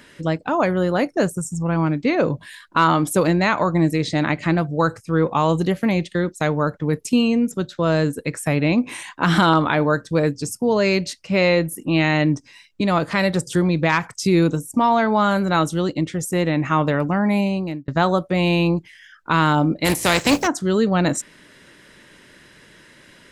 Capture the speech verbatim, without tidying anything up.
like, oh, I really like this. This is what I want to do. Um, so in that organization, I kind of worked through all of the different age groups. I worked with teens, which was exciting. Um, I worked with just school age kids, and, you know, it kind of just threw me back to the smaller ones. And I was really interested in how they're learning and developing. Um, and so I think that's really when it's